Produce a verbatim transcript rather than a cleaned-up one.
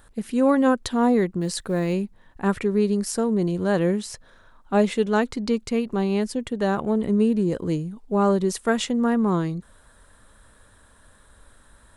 If you are not tired, Miss Gray, after reading so many letters, I should like to dictate my answer to that one immediately, while it is fresh in my mind.